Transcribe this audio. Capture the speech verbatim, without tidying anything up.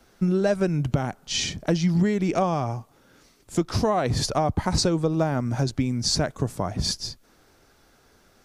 unleavened batch, as you really are. For Christ, our Passover lamb, has been sacrificed.